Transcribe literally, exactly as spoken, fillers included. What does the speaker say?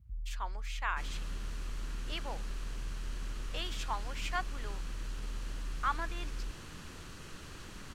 সমস্যা আসে এবং এই সমস্যাগুলো আমাদের